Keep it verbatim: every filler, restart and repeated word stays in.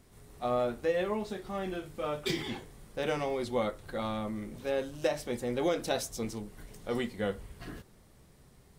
Uh, they're also kind of uh, creaky. They don't always work. Um, they're less maintained. There weren't tests until a week ago.